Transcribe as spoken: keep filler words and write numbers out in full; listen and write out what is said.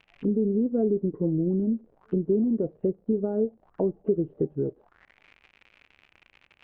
in den jeweiligen Kommunen, in denen das Festival ausgerichtet wird.